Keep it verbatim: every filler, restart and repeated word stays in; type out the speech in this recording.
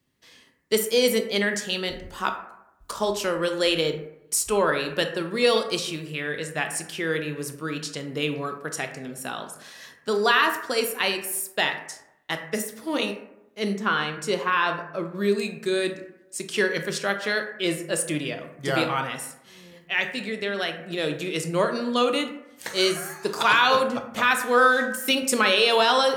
This is an entertainment pop culture related story, but the real issue here is that security was breached and they weren't protecting themselves. The last place I expect at this point in time to have a really good secure infrastructure is a studio, to yeah. be honest. I figured they're like, you know, do, is Norton loaded? Is the cloud password synced to my A O L